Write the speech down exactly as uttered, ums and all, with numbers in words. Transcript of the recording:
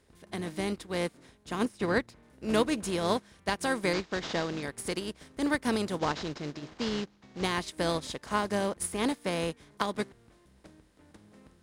an event with Jon Stewart. No big deal. That's our very first show in New York City. Then we're coming to Washington, D C, Nashville, Chicago, Santa Fe, Albuquerque.